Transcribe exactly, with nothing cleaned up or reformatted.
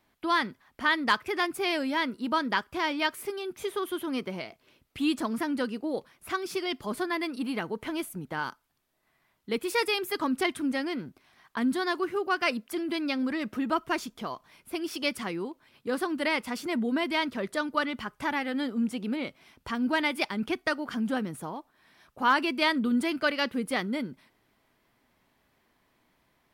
또한 반낙태단체에 의한 이번 낙태 알약 승인 취소 소송에 대해 비정상적이고 상식을 벗어나는 일이라고 평했습니다. 레티샤 제임스 검찰총장은 안전하고 효과가 입증된 약물을 불법화시켜 생식의 자유, 여성들의 자신의 몸에 대한 결정권을 박탈하려는 움직임을 방관하지 않겠다고 강조하면서 과학에 대한 논쟁거리가 되지 않는